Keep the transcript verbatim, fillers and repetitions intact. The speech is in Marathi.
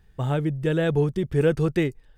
महाविद्यालयाभोवती फिरत होते.